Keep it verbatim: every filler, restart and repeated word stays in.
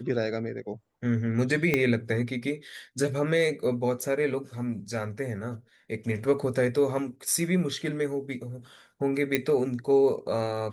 भी रहेगा मेरे को। हम्म हम्म, मुझे भी ये लगता है क्योंकि जब हमें बहुत सारे लोग हम जानते हैं ना, एक नेटवर्क होता है, तो हम किसी भी मुश्किल में हो भी हो, होंगे भी तो उनको